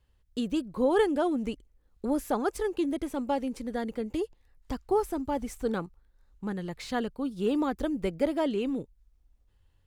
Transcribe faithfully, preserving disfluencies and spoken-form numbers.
ఇది ఘోరంగా ఉంది! ఓ సంవత్సరం కిందట సంపాదించిన దానికంటే తక్కువ సంపాదిస్తున్నాం, మన లక్ష్యాలకు ఏ మాత్రం దగ్గరగా లేము.